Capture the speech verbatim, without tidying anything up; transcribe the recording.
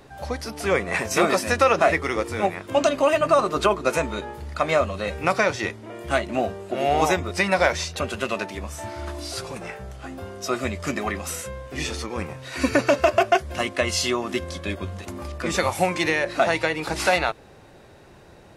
こいつ強いね。なんか捨てたら出てくるが強いね。本当にこの辺のカードとジョークが全部噛み合うので仲良し。はい、もうここ全部全員仲良し。ちょんちょんちょんちょん出てきます。すごいね。そういう風に組んでおります。勇者すごいね。大会仕様デッキということで、勇者が本気で大会に勝ちたいな。